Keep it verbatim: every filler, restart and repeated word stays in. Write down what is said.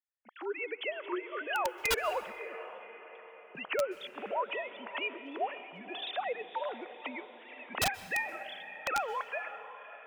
The gameplay are now ineligible. Because our game didn't want you to cite it on the field. That's it. Go on that.